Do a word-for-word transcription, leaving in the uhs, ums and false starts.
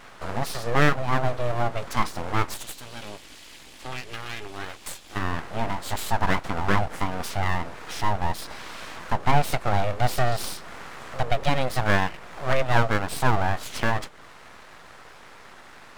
Well, this is not the L E D we'll be testing. That's just a little point nine watt uh, unit, just so that I can light things here and show this. But basically, this is the beginnings of a rebuild on a solar. It's charged